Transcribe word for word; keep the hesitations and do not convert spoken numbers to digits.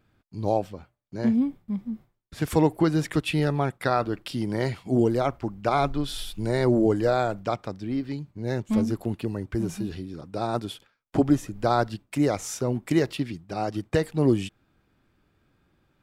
nova, né? Uhum, uhum. Você falou coisas que eu tinha marcado aqui, né? O olhar por dados, né? O olhar data-driven, né? Fazer uhum. com que uma empresa uhum. seja regida a dados, publicidade, criação, criatividade, tecnologia.